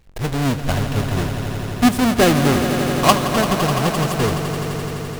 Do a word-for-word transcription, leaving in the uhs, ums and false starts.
ధృవీ తాలికెట్లు tiffin టైంలో ఆహ్లాదకరంగా చేస్తే